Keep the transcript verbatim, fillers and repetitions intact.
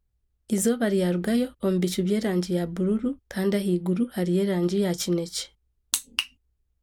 Izooba ryarugayo omu bicu by'erangi ya bururu kandi ahaiguru hariyo erangi ya kinekye.